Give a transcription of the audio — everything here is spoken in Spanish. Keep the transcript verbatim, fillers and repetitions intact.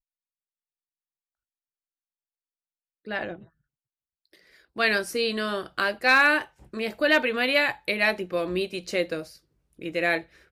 Claro. Bueno, sí, no. Acá mi escuela primaria era tipo Mit y Chetos, literal.